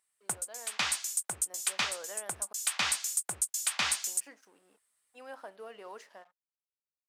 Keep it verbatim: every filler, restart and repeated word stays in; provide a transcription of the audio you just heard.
有的人能接受，有的人他会形式主义，因为很多流程